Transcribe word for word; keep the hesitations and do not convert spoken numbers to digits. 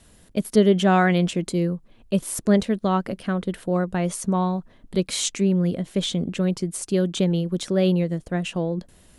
It stood ajar an inch or two, its splintered lock accounted for by a small but extremely efficient jointed steel jimmy which lay near the threshold.